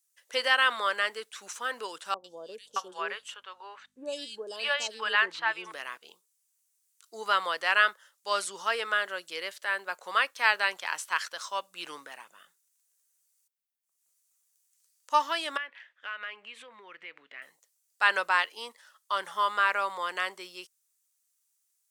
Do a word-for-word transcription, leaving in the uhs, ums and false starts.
پدرم مانند طوفان به اتاق وارد شد و گفت بیایید بلند شویم برویم. او و مادرم بازوهای من را گرفتند و کمک کردند که از تخت خواب بیرون بروم. پاهای من غم‌انگیز و مرده بودند. بنابراین آنها مرا مانند یک